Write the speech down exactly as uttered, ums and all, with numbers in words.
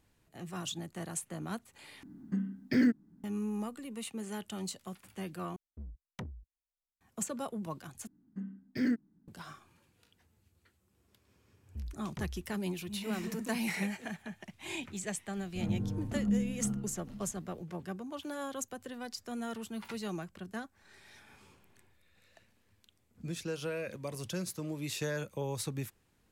ważny teraz temat. Moglibyśmy zacząć od tego. Osoba uboga. Co? O, taki kamień rzuciłam tutaj i zastanowienie, kim to jest osoba uboga, bo można rozpatrywać to na różnych poziomach, prawda? Myślę, że bardzo często mówi się o osobie